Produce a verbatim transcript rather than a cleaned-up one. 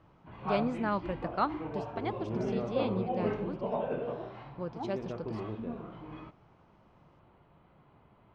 Я не знала про ТК. То есть понятно, что все идеи, они витают в воздухе. Вот, и часто что-то